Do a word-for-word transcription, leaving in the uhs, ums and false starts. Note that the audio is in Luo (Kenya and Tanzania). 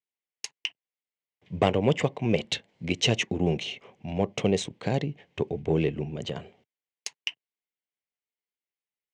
Bando mochwak mit gi chach urungi motone sukari to obole lum majan.